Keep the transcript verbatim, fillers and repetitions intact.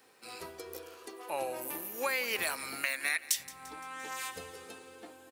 Oh, wait a minute.